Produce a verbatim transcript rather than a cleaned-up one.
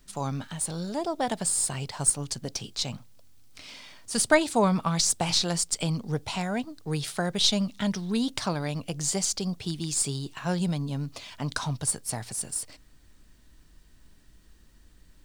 form as a little bit of a side hustle to the teaching. So Sprayform are specialists in repairing, refurbishing and recolouring existing P V C, aluminium and composite surfaces.